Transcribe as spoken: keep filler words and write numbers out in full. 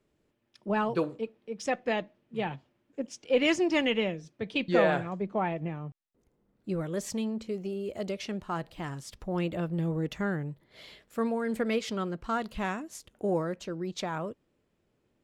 Well, the, it, except that, yeah, it's, it isn't and it is, but keep yeah. going. I'll be quiet now. You are listening to the Addiction Podcast, Point of No Return. For more information on the podcast or to reach out